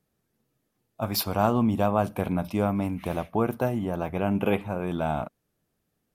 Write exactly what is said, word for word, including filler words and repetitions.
Avisorado miraba alternativamente a la puerta y a la gran reja de la